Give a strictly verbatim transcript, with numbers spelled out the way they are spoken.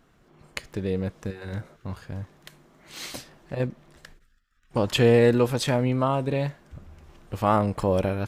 Che te devi mettere... Ok. E... Boh, cioè, lo faceva mia madre. Lo fa ancora.